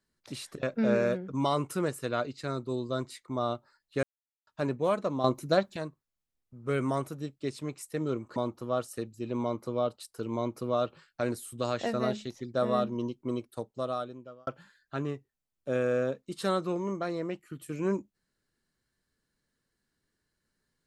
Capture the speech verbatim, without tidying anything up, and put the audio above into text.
İşte e, Hmm. mantı mesela İç Anadolu'dan çıkma. Ya, hani bu arada mantı derken böyle mantı deyip geçmek istemiyorum. Mantı var, sebzeli mantı var, çıtır mantı var. Hani suda haşlanan Evet. şekilde var, Evet. minik minik toplar halinde var. Hani e, İç Anadolu'nun ben yemek kültürünün